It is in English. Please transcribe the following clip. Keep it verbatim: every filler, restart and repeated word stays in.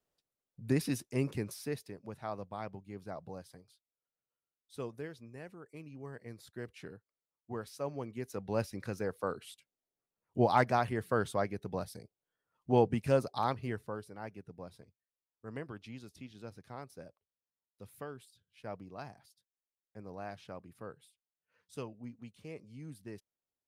This is inconsistent with how the Bible gives out blessings. So there's never anywhere in Scripture where someone gets a blessing because they're first. Well, I got here first, so I get the blessing. Well, because I'm here first and I get the blessing. Remember, Jesus teaches us a concept. The first shall be last, and the last shall be first. So we, we can't use this